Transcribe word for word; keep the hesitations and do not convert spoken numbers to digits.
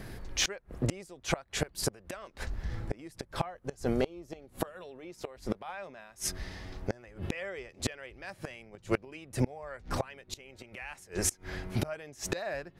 trip, diesel truck trips to the dump that used to cart this amazing fertile resource of the biomass, and then they would bury it and generate methane, which would lead to more climate changing gases. But instead,